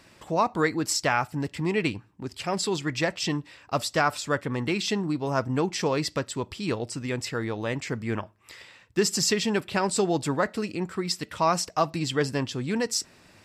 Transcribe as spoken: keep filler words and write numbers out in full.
cooperate with staff in the community. With Council's rejection of staff's recommendation, we will have no choice but to appeal to the Ontario Land Tribunal. This decision of Council will directly increase the cost of these residential units